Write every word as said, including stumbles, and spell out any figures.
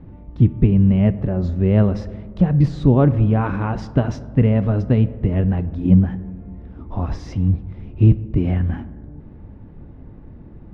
que penetra as velas, que absorve e arrasta as trevas da eterna guina. Ó sim, eterna.